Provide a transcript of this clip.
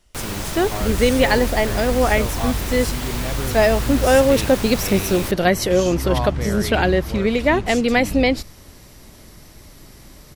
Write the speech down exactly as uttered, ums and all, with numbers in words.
Hier sehen wir alles ein Euro, eins fünfzig, zwei Euro, fünf Euro. Ich glaube, hier gibt es nicht so für dreißig Euro und so. Ich glaube, die sind schon alle viel billiger. Ähm, die meisten Menschen